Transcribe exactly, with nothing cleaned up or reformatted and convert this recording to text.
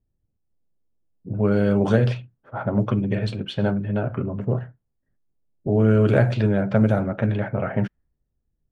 و- وغالي، فاحنا ممكن نجهز لبسنا من هنا قبل ما نروح، والأكل نعتمد على المكان اللي احنا رايحين